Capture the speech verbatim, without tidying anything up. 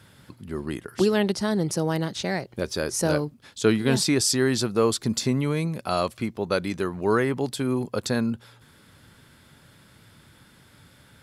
your readers. We learned a ton, and so why not share it? That's it. So, that, so you're going to yeah. see a series of those continuing of people that either were able to attend